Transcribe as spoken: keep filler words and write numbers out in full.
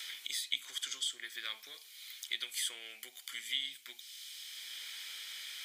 ils, ils courent toujours sous l'effet d'un poids. Et donc ils sont beaucoup plus vifs, beaucoup